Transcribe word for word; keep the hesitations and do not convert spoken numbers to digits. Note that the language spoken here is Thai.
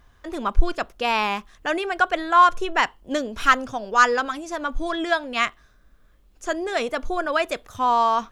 ฉันถึงมาพูดกับแกแล้วนี่มันก็เป็นรอบที่แบบหนึ่งพันของวันแล้วมั้งที่ฉันมาพูดเรื่องเนี้ยฉันเหนื่อยที่จะพูดนะเว้ยเจ็บคอ